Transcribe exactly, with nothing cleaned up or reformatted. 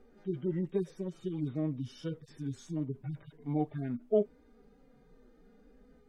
que de mutation sur les ondes du choc, c'est le son de Patrick Mokan. Oh!